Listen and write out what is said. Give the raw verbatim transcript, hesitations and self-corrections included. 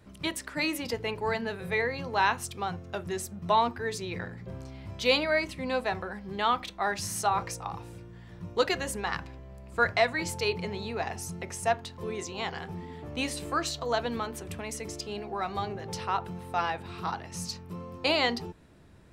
It's crazy to think we're in the very last month of this bonkers year. January through November knocked our socks off. Look at this map. For every state in the U S, except Louisiana, these first eleven months of twenty sixteen were among the top five hottest. And